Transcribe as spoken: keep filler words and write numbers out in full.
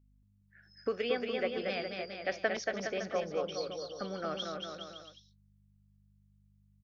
Podríem dir de Quimet, que està més content que un gos, amb un os.